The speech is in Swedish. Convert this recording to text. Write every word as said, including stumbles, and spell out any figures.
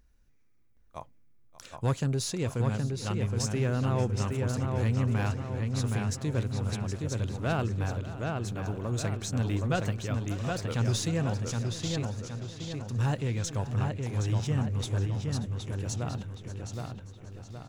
Ja. Ja. Vad kan du se för vad kan du se investerarna och investerarna och hänger med, hänger så med, finns det ju väldigt många som har lyckats väldigt väl med väl sina bolag och säkert på sina liv med, tänker jag. Kan du se något? Kan du se något? Kan du se de här egenskaperna går igen hos väldigt många som lyckas väl.